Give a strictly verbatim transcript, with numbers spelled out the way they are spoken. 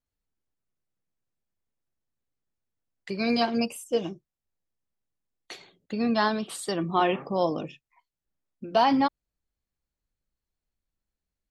Bir gün gelmek isterim. Bir gün gelmek isterim. Harika olur. Ben ne